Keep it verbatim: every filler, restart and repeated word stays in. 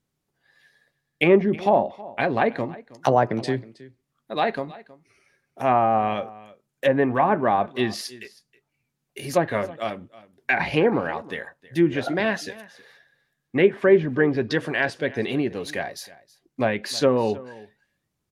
Andrew Paul. I like him. I like him too. I like him. Uh, and then Rod Rob is, he's like a, a, a hammer out there. Dude, just massive. Nate Frazier brings a different aspect than any of those guys. Like, so